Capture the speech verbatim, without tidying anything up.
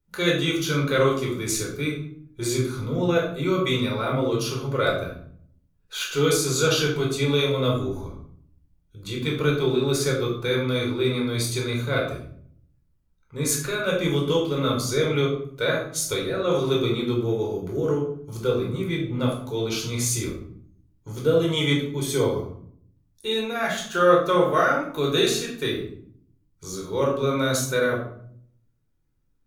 Ка дівчинка років десяти зітхнула і обійняла молодшого брата. Щось зашепотіло йому на вухо. Діти притулилися до темної глиняної стіни хати. Низька напівутоплена в землю та стояла в глибині дубового бору вдалині від навколишніх сіл. Вдалині від усього. «І нащо то вам кудись іти?» Згорблена стара